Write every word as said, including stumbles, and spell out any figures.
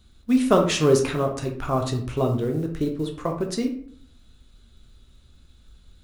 We functionaries cannot take part in plundering the people's property.